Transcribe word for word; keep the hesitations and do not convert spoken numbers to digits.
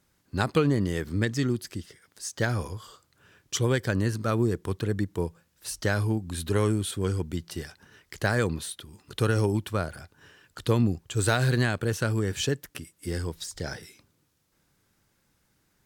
Naplnenie v medziľudských vzťahoch človeka nezbavuje potreby po vzťahu k zdroju svojho bytia, k tajomstvu, ktoré ho utvára, k tomu, čo zahŕňa a presahuje všetky jeho vzťahy.